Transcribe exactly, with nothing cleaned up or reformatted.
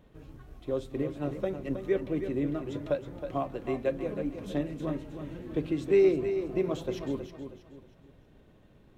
To them, and I think in fair play to them, that was a part that they did get right percentage wise, because they they must have scored